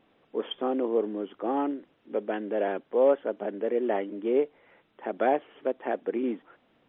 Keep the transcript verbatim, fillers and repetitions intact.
استان هرمزگان و بندر عباس و بندر لنگه، طبس و تبریز